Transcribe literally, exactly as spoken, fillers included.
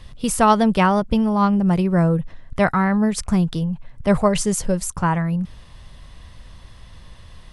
He saw them galloping along the muddy road, their armors clanking, their horses' hoofs clattering.